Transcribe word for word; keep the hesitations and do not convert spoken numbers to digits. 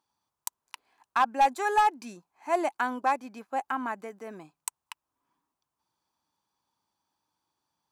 Abladzo la ɖi hele aŋgbaɖiɖi ƒe amadede me.